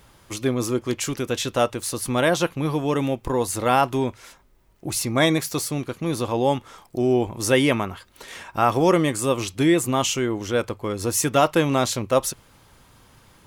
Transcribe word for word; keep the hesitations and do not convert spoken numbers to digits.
Завжди ми звикли чути та читати в соцмережах. Ми говоримо про зраду у сімейних стосунках, ну і загалом у взаєминах. А говоримо, як завжди, з нашою вже такою завсідатою нашим та